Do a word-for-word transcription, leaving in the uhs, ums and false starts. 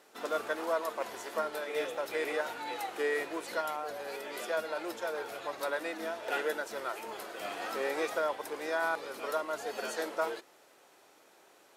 Arcaníbal participando en esta feria que busca eh, iniciar la lucha de, contra la anemia a nivel nacional. En esta oportunidad el programa se presenta